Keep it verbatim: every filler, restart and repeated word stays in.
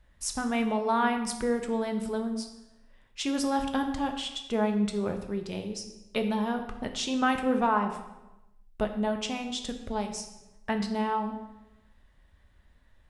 from a malign spiritual influence. She was left untouched during two or three days, in the hope that she might revive, but no change took place, and now